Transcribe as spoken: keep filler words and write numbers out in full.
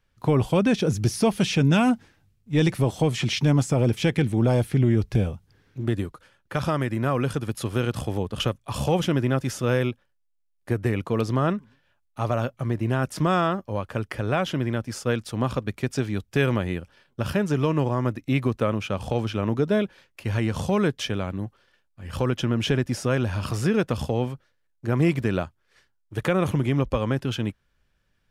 כל חודש, אז בסוף השנה יהיה לי כבר חוב של שנים עשר אלף שקל ואולי אפילו יותר. בדיוק. ככה המדינה הולכת וצוברת חובות. עכשיו, החוב של מדינת ישראל גדל כל הזמן, אבל המדינה עצמה, או הכלכלה של מדינת ישראל, צומחת בקצב יותר מהיר. לכן זה לא נורא מדאיג אותנו שהחוב שלנו גדל, כי היכולת שלנו, היכולת של ממשלת ישראל להחזיר את החוב, גם היא גדלה. וכאן אנחנו מגיעים לפרמטר שנקרא,